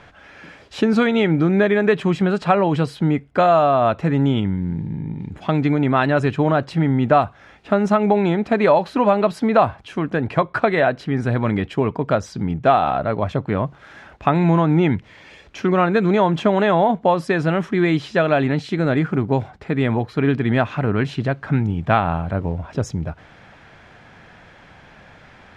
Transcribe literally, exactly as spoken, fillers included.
신소희님, 눈 내리는데 조심해서 잘 오셨습니까? 테디님, 황진구님, 안녕하세요. 좋은 아침입니다. 현상봉님, 테디 억수로 반갑습니다. 추울 땐 격하게 아침 인사 해보는 게 좋을 것 같습니다. 라고 하셨고요. 박문호님, 출근하는데 눈이 엄청 오네요. 버스에서는 프리웨이 시작을 알리는 시그널이 흐르고 테디의 목소리를 들으며 하루를 시작합니다. 라고 하셨습니다.